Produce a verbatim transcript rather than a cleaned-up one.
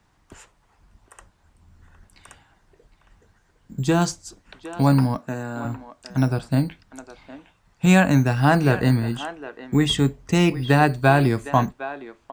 Just one more uh, another thing. Here in the handler image, we should take that value from